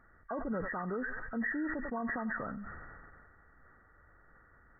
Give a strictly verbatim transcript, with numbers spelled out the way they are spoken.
Open it, Saunders, and see if it wants something.